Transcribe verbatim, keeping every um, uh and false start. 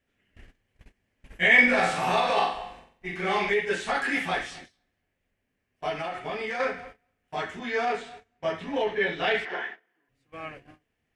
And the Sahaba Ikram made the sacrifices for not one year, for two years, but throughout their lifetime.